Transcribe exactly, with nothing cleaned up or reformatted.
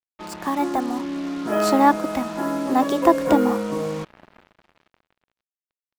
疲れても辛くても泣きたくても